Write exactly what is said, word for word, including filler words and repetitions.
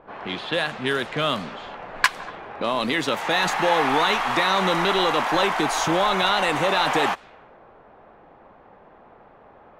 He's set. Here it comes. Oh, and here's a fastball right down the middle of the plate that swung on and hit out to